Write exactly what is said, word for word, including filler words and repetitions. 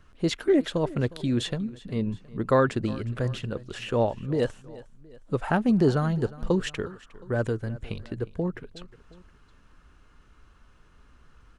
His critics often accuse him, in regard to the invention of the Shaw myth, of having designed a poster rather than painted a portrait.